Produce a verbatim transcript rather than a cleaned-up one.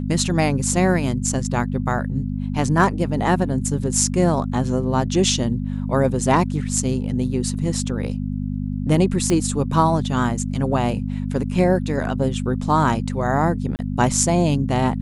Mister Mangasarian, says Doctor Barton, has not given evidence of his skill as a logician or of his accuracy in the use of history. Then he proceeds to apologize, in a way, for the character of his reply to our argument by saying that